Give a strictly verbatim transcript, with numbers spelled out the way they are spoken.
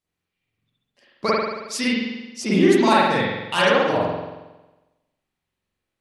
But see, see, here's my thing. I don't know.